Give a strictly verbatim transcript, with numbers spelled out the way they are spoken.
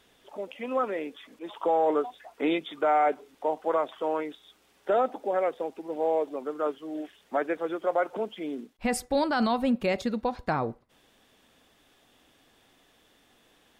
continuamente, em escolas, em entidades, corporações, tanto com relação ao Outubro Rosa, Novembro Azul, mas é fazer o trabalho contínuo. Responda à nova enquete do portal.